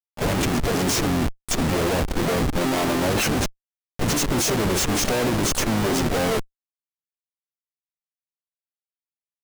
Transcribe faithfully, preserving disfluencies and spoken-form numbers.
It doesn't seem to be a lot of the nominations. Just consider this, we started this two years ago.